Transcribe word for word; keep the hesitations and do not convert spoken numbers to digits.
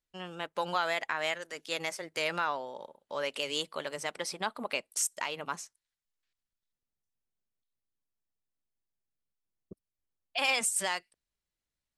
mm, me pongo a ver, a ver de quién es el tema o, o de qué disco, lo que sea, pero si no es como que tss, ahí nomás. Exacto.